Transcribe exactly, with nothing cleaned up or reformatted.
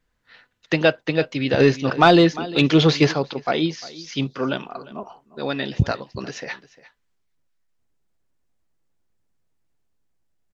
tenga, tenga actividades normales, o incluso si es a otro país, sin problema, ¿no? O en el estado, donde sea.